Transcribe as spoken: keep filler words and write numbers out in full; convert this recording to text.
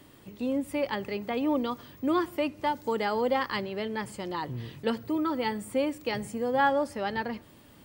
quince al treinta y uno, no afecta por ahora a nivel nacional. Mm. Los turnos de ANSES que han sido dados se van a respetar